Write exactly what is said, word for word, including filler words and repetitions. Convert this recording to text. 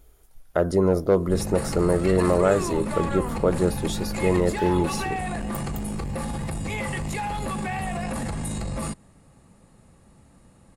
Один из доблестных сыновей Малайзии погиб в ходе осуществления этой миссии.